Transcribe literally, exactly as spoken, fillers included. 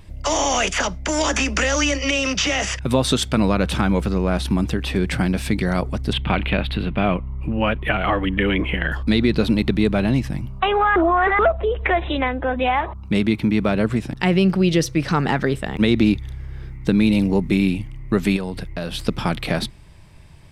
Oh, it's a bloody brilliant name, Jeff. I've also spent a lot of time over the last month or two trying to figure out what this podcast is about. What uh, are we doing here? Maybe it doesn't need to be about anything. I want one whoopee cushion, Uncle Jeff. Maybe it can be about everything. I think we just become everything. Maybe the meaning will be revealed as the podcast